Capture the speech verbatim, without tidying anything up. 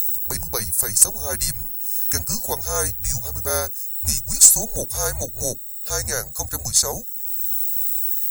bảy mươi bảy phẩy sáu mươi hai điểm, căn cứ khoản hai điều hai mươi ba Nghị quyết số một hai một một trên hai nghìn không trăm mười sáu.